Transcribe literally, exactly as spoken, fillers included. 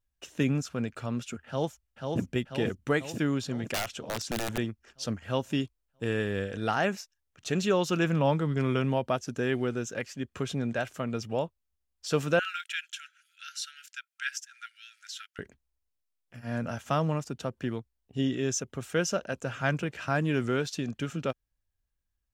things when it comes to health, health, and big health, uh, breakthroughs health, in regards to us living some healthy uh, lives, potentially also living longer. We're going to learn more about today where there's actually pushing on that front as well. So for that, I looked into who are some of the best in the world in this subject. And I found one of the top people. He is a professor at the Heinrich Heine University in Düsseldorf.